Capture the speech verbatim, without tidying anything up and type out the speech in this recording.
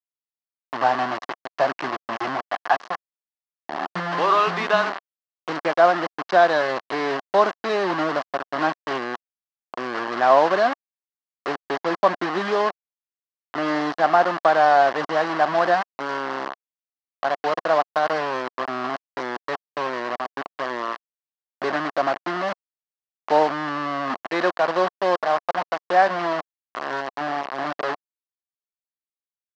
van a necesitar que les miremos la casa. Por olvidar. El que acaban de escuchar, eh, Jorge, uno de los personajes eh, de la obra. Este, soy Juan Pirrillo. Me llamaron para desde Águila Mora eh, para poder trabajar eh, con este texto de dramaturgia de Verónica Martínez. Con Vero Cardoso trabajamos hace años.